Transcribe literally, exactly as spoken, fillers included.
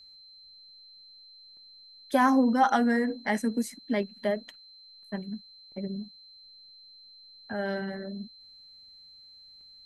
क्या होगा अगर ऐसा कुछ लाइक दैट।